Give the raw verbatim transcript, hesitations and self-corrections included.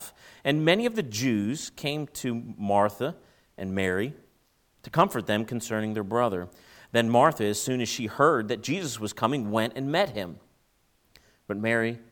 And many of the Jews came to Martha and Mary to comfort them concerning their brother. Then Martha, as soon as she heard that Jesus was coming, went and met him. But Mary